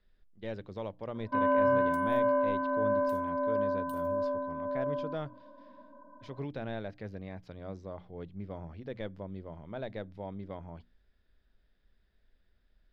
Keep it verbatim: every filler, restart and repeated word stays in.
Ugye ezek az alapparaméterek, ez legyen meg egy kondicionált környezetben, húsz fokon, akármicsoda, és akkor utána el lehet kezdeni játszani azzal, hogy mi van, ha hidegebb van, mi van, ha melegebb van, mi van, ha